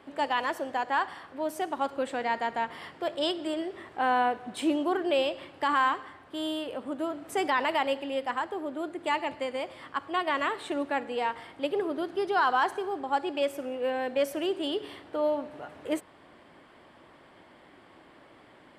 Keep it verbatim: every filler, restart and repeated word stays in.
का गाना सुनता था वो उससे बहुत खुश हो जाता था। तो एक दिन झिंगुर ने कहा कि हुदूद से गाना गाने के लिए कहा, तो हुदूद क्या करते थे, अपना गाना शुरू कर दिया। लेकिन हुदूद की जो आवाज़ थी वो बहुत ही बेसुरी बेसुरी थी। तो इस